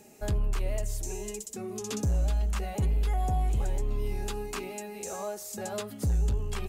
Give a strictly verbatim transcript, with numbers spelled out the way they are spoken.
Gets me through the day when you give yourself to me.